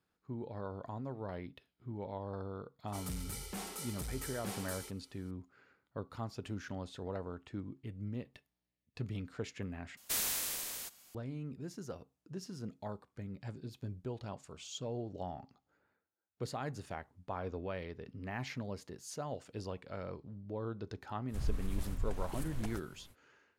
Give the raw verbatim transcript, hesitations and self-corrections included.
who are on the right, who are, um, you know, patriotic Americans to, or constitutionalists or whatever, to admit to being Christian national. Laying, this is a, this is an arc being, it's been built out for so long. Besides the fact, by the way, that nationalist itself is like a word that the communists have been using for over a hundred years